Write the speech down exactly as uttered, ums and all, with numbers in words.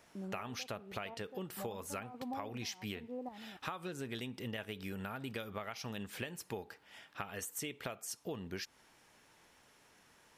Darmstadt-Pleite und vor Sankt Pauli spielen. Havelse gelingt in der Regionalliga Überraschung in Flensburg. H S C-Platz unbestimmt.